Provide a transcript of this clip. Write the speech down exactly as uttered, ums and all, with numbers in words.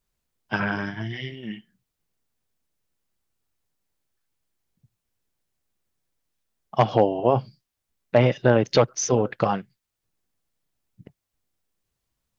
อ่าโอ้โหเป๊ะเลยจดสูตรก่อน